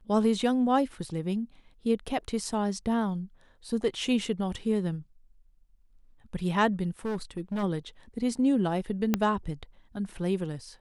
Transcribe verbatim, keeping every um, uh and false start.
While his young wife was living, he had kept his sighs down, so that she should not hear them. But he had been forced to acknowledge that his new life had been vapid and flavourless.